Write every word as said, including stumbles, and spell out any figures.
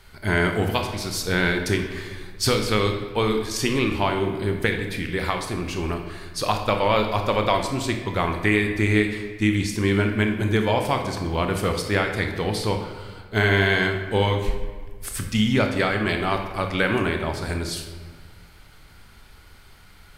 Uh, overraskelsesting. Uh, så, så, og singlen har jo uh, veldig tydelige house-dimensjoner. Så at det var, at det var dansemusikk på gang, det, det, det viste meg, men, men, men det var faktisk noe av det første jeg tenkte også. Uh, og fordi at jeg mener at, at Lemonade, altså hennes